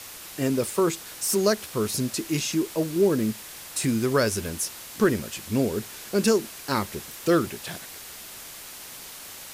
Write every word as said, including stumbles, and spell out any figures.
and the first select person to issue a warning to the residents, pretty much ignored until after the third attack.